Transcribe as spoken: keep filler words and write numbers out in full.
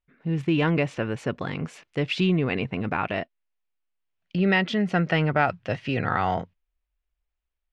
who's the youngest of the siblings, if she knew anything about it. You mentioned something about the funeral.